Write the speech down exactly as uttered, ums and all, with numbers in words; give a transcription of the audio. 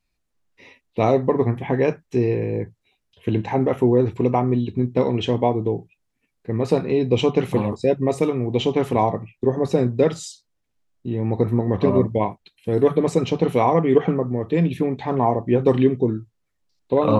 انت عارف برضو كان في حاجات آه، في الامتحان بقى، في ولاد في ولاد عمي الاثنين توأم اللي شبه بعض دول. كان مثلا ايه، ده شاطر في اه. الحساب مثلا وده شاطر في العربي، يروح مثلا الدرس، هما كانوا في مجموعتين غير اه. بعض، فيروح ده مثلا شاطر في العربي يروح المجموعتين اللي فيهم امتحان العربي يحضر اليوم كله. طبعا اه.